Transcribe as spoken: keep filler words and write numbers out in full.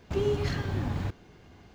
ดีค่ะ